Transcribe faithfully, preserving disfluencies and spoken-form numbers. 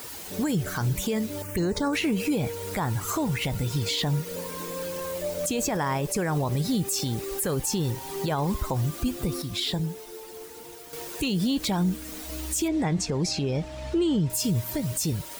魏航天，德昭日月，感后人的一生。接下来就让我们一起走进姚童斌的一生。第一章：艰难求学，逆境奋进，